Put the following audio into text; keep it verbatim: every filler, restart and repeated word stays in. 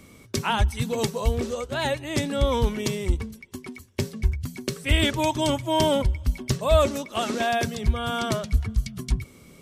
àti gbogbo ohun tó fẹ́ nínú mi. Fi ìbùkún fún orúkọ rẹ mímọ́.